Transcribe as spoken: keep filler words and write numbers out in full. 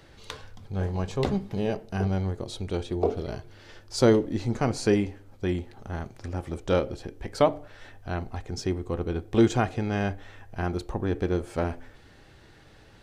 Good day, my children. Yeah, and then we've got some dirty water there. So you can kind of see the, uh, the level of dirt that it picks up. Um, I can see we've got a bit of blue tack in there, and there's probably a bit of uh,